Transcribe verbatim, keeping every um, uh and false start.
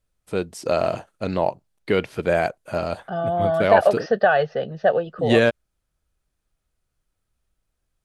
Foods uh, are not good for that. Uh, Uh, they they're often, oxidizing. Is that what you call them? yeah,